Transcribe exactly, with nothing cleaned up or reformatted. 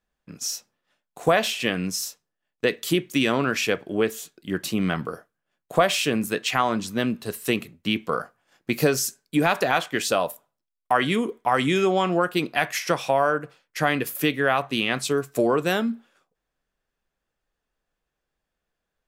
Questions that keep the ownership with your team member. Questions that challenge them to think deeper. Because you have to ask yourself, are you, are you the one working extra hard trying to figure out the answer for them?